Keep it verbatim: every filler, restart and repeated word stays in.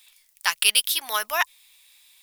তাকে দেখি মই বৰ